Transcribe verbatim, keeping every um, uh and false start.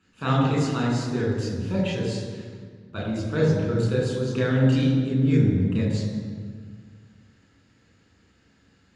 found his high spirits infectious, but his present hostess was guaranteed immune against